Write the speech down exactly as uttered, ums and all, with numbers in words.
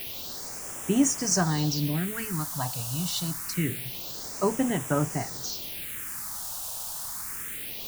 These designs normally look like a U-shaped tube, open at both ends.